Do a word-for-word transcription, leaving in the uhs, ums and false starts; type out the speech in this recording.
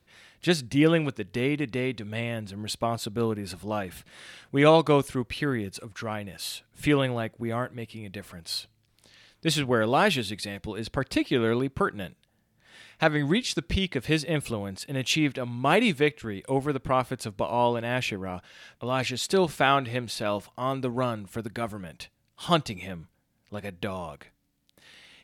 just dealing with the day-to-day demands and responsibilities of life, we all go through periods of dryness, feeling like we aren't making a difference. This is where Elijah's example is particularly pertinent. Having reached the peak of his influence and achieved a mighty victory over the prophets of Baal and Asherah, Elijah still found himself on the run for the government, hunting him like a dog.